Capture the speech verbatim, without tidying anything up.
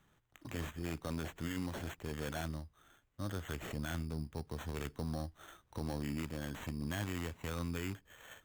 desde cuando estuvimos este verano, ¿no?, reflexionando un poco sobre cómo, cómo vivir en el seminario y hacia dónde ir,